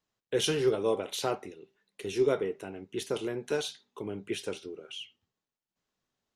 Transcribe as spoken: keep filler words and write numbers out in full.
És un jugador versàtil que juga bé tant en pistes lentes com en pistes dures.